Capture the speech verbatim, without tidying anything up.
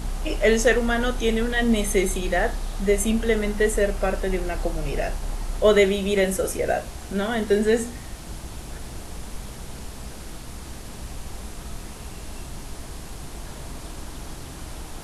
El ser humano tiene una necesidad de simplemente ser parte de una comunidad o de vivir en sociedad, ¿no? Entonces,